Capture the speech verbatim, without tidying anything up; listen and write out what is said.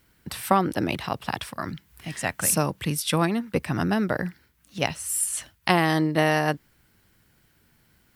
from the Made How platform. Exactly. So please join, become a member. Yes. And uh,